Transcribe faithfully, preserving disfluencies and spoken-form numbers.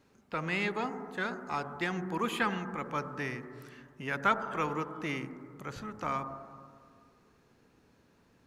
तमेव च आद्यं पुरुषं प्रपद्ये यत प्रवृत्ति प्रसृता